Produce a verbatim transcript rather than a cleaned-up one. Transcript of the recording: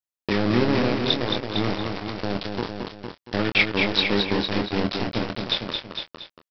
The Armenians are